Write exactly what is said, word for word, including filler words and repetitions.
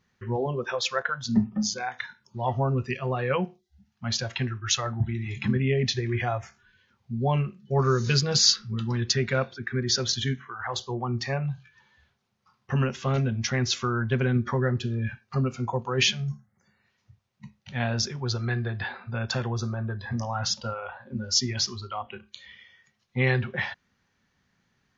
Roland with House Records and Zach Lawhorn with the L I O. My staff, Kendra Broussard, will be the committee aide. Today we have one order of business. We're going to take up the committee substitute for House Bill one ten, Permanent Fund and Transfer Dividend Program to the Permanent Fund Corporation, as it was amended. The title was amended in the last uh, in the C S that was adopted. And